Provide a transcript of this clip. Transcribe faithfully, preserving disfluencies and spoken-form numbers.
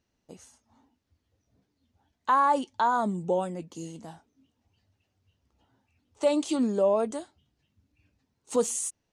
I am born again. Thank you, Lord, for